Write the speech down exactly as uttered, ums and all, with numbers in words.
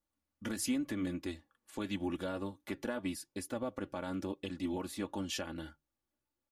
Recientemente, fue divulgado que Travis estaba preparando el divorcio con Shanna.